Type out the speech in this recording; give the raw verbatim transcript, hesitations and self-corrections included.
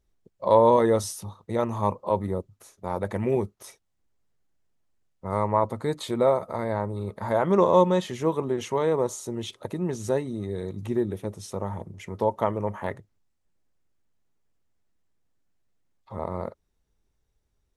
اه يا اسطى، يا نهار ابيض. ده, ده كان موت. آه ما اعتقدش، لا آه يعني هيعملوا اه ماشي شغل شوية، بس مش اكيد مش زي الجيل اللي فات الصراحة، يعني مش متوقع منهم حاجة.